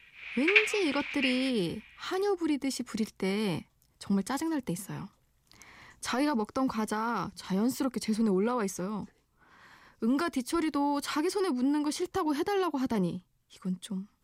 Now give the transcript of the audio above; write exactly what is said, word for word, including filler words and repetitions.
왠지 이것들이 한유 부리듯이 부릴 때 정말 짜증날 때 있어요. 자기가 먹던 과자 자연스럽게 제 손에 올라와 있어요. 은가 뒤처리도 자기 손에 묻는 거 싫다고 해달라고 하다니 이건 좀...